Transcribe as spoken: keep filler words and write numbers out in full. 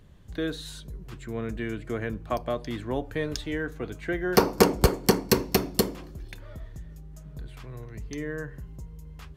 This, what you want to do is go ahead and pop out these roll pins here for the trigger. This one over here.